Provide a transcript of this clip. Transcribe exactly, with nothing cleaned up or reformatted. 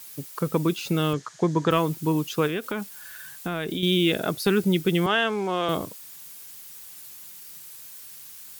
как обычно, какой бэкграунд был у человека, э, и абсолютно не понимаем, э,